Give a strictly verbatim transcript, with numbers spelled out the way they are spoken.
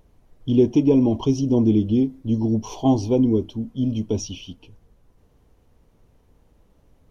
Il est également président délégué du groupe France Vanuatu - Îles du Pacifique.